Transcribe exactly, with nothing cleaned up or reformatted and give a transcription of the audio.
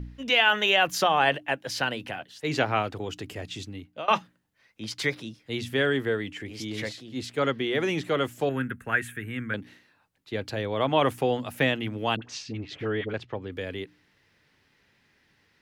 down the outside at the sunny coast. He's a hard horse to catch, isn't he? Oh, he's tricky. He's very, very tricky. He's, he's tricky. He's got to be, everything's got to fall into place for him. And gee, I'll tell you what, I might have fallen, I found him once in his career, but that's probably about it.